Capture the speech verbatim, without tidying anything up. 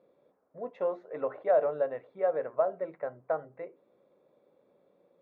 Muchos elogiaron la energía verbal del cantante